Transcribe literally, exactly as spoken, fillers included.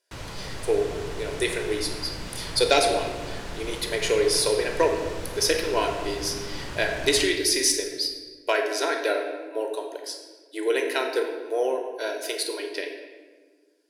for you know, different reasons. So that's one. You need to make sure it's solving a problem. The second one is uh, distributed systems, by design, they're more complex. You will encounter more uh, things to maintain.